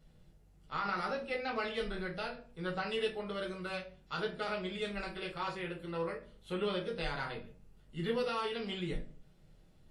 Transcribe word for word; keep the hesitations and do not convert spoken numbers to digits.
ஆனால் அதற்கு என்ன வழி என்று கேட்டால் இந்த தண்ணீரை கொண்டு வருகின்ற அதற்காக மில்லியன் கணக்கிலே காசை எடுக்கின்றவர்கள் சொல்லுவதற்கு தயாராக இல்லை. இருபதாயிரம் மில்லியன்